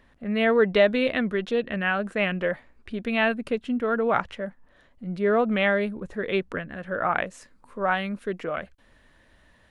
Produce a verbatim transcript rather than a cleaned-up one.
And there were Debbie and Bridget and Alexander, peeping out of the kitchen door to watch her, and dear old Mary with her apron at her eyes, crying for joy.